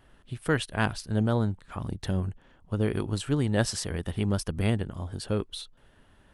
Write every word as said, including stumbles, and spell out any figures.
He first asked in a melancholy tone whether it was really necessary that he must abandon all his hopes.